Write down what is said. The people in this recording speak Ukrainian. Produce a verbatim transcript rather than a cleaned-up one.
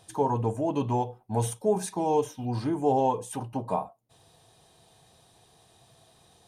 родоводу до московського служивого сюртука.